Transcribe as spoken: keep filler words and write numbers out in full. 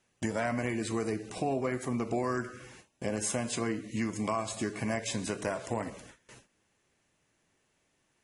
Delaminate is where they pull away from the board, and essentially you've lost your connections at that point.